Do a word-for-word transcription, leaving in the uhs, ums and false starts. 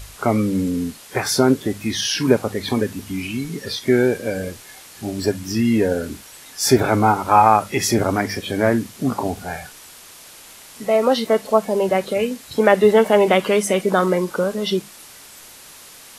comme personne qui a été sous la protection de la T P J, est-ce que euh, vous vous êtes dit euh, c'est vraiment rare et c'est vraiment exceptionnel, ou le contraire? Ben moi j'ai fait trois familles d'accueil, puis ma deuxième famille d'accueil ça a été dans le même cas. Là. J'ai